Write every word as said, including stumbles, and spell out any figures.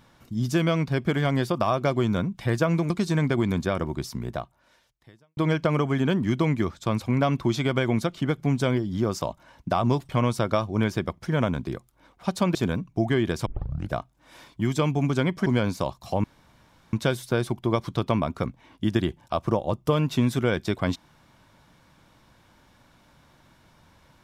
이재명 대표를 향해서 나아가고 있는 대장동 어떻게 진행되고 있는지 알아보겠습니다. 대장동 일당으로 불리는 유동규 전 성남도시개발공사 기획부장에 이어서 남욱 변호사가 오늘 새벽 풀려났는데요. 화천대시는 목요일에 석방합니다. 유 전 본부장이 풀면서 검찰 수사의 속도가 붙었던 만큼 이들이 앞으로 어떤 진술을 할지 관심